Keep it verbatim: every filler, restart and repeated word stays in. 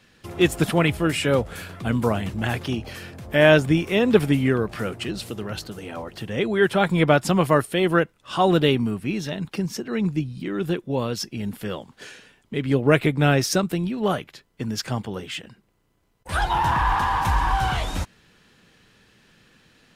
It's the twenty-first show. I'm Brian Mackey. As the end of the year approaches for the rest of the hour today, we are talking about some of our favorite holiday movies and considering the year that was in film. Maybe you'll recognize something you liked in this compilation. Come on!